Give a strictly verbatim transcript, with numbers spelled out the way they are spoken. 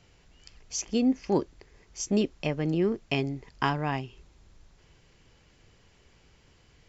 Skinfood Snip Avenue and Arai